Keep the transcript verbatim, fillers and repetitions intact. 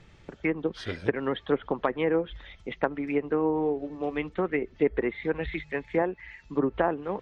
Sí. Pero nuestros compañeros están viviendo un momento de, de presión existencial brutal, ¿no?